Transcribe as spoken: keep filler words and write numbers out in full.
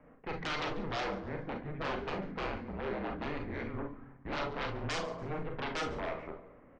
questão demais, gente, aqui já é bem feito, né? Ele é bem rígido e a qualidade muito baixa.